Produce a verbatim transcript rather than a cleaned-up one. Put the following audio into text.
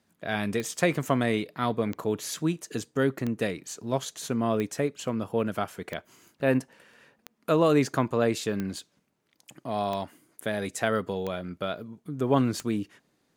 And it's taken from a album called Sweet as Broken Dates, Lost Somali Tapes from the Horn of Africa. And a lot of these compilations are fairly terrible, um, but the ones we